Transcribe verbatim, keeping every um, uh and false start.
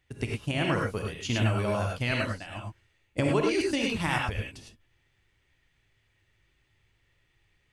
the camera footage. You know how we all have cameras now. And what do you think happened?